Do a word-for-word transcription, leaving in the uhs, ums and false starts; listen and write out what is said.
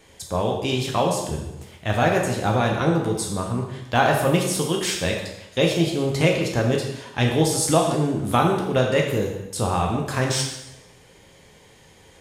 Bau, ehe ich raus bin. Er weigert sich aber, ein Angebot zu machen, da er vor nichts zurückschreckt, rechne ich nun täglich damit, ein großes Loch in Wand oder Decke zu haben, kein